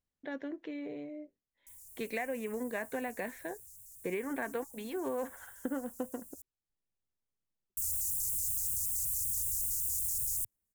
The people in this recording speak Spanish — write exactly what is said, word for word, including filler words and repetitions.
ratón que, que claro, llevó un gato a la casa, pero era un ratón vivo.